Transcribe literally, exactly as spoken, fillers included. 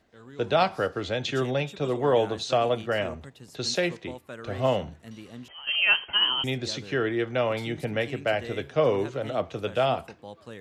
The dock represents your link to the world of solid ground, to safety, to home. You need the security of knowing you can make it back to the cove and up to the dock.